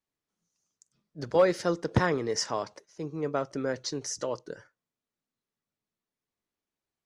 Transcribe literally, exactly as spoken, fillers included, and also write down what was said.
The boy felt a pang in his heart, thinking about the merchant's daughter.